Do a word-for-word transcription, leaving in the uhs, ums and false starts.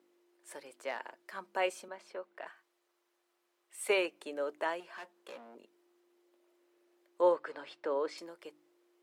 それじゃあ乾杯しましょうか。世紀の大発見に多くの人を押しのけ